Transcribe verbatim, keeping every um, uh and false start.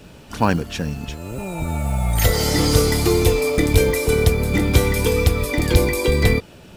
climate change.